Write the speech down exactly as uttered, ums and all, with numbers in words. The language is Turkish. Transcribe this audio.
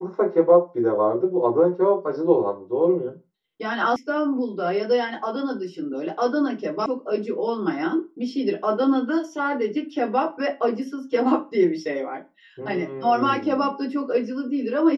Urfa kebap bir de vardı. Bu Adana kebap acılı olan. Doğru muyum? Yani İstanbul'da ya da yani Adana dışında öyle. Adana kebap çok acı olmayan bir şeydir. Adana'da sadece kebap ve acısız kebap diye bir şey var. Hani normal Hmm. kebap da çok acılı değildir ama